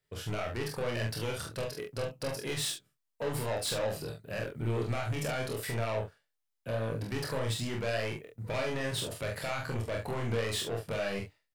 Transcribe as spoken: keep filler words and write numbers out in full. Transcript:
Dus naar Bitcoin en terug, dat, dat, dat is overal hetzelfde. Hè. Ik bedoel, het maakt niet uit of je nou uh, de bitcoins die je bij Binance of bij Kraken of bij Coinbase of bij